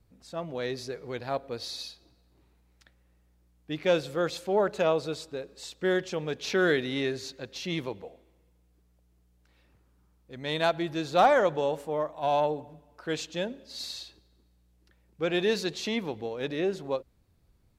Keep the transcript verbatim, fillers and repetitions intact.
in some ways that would help us. Because verse four tells us that spiritual maturity is achievable. It may not be desirable for all Christians, but it is achievable. It is what